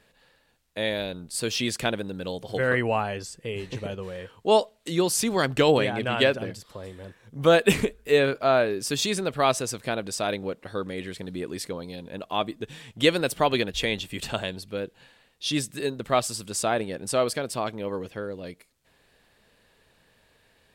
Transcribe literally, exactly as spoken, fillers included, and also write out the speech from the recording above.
And so she's kind of in the middle of the whole very program. Wise age, by the way. Well, you'll see where I'm going yeah, if no, you get I'm, there. I'm just playing, man. But if, uh, so she's in the process of kind of deciding what her major is going to be, at least going in. And obvi- given that's probably going to change a few times, but she's in the process of deciding it. And so I was kind of talking over with her, like,